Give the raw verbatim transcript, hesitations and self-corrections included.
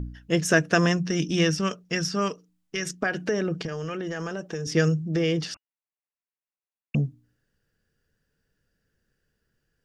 Exactamente, y eso, eso es parte de lo que a uno le llama la atención de ellos.